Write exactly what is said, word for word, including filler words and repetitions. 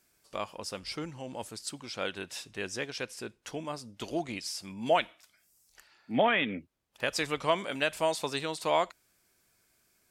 Bach aus seinem schönen Homeoffice zugeschaltet, der sehr geschätzte Thomas Drogis. Moin! Moin! Herzlich willkommen im Netfonds Versicherungstalk.